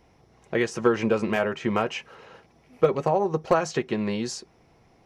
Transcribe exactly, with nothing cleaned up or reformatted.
I guess the version doesn't matter too much. But with all of the plastic in these,